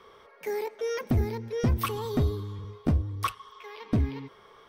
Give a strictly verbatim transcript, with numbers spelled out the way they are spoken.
Good up in my, good up in my tea.